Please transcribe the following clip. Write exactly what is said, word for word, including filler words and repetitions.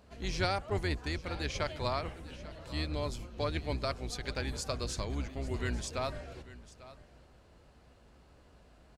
E já aproveitei para deixar claro que nós podem contar com a Secretaria de Estado da Saúde, com o Governo do Estado,